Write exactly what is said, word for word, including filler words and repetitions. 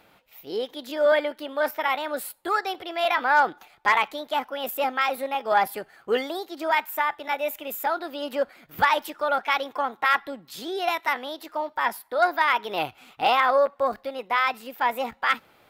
Fique de olho que mostraremos tudo em primeira mão. Para quem quer conhecer mais o negócio, o link de WhatsApp na descrição do vídeo vai te colocar em contato diretamente com o pastor Wagner. É a oportunidade de fazer parte